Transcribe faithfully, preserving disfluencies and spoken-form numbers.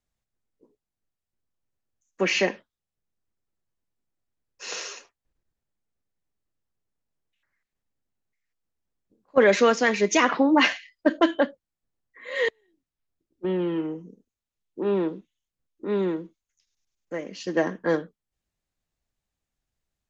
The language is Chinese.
不是。或者说算是架空吧。嗯嗯嗯，对，是的，嗯。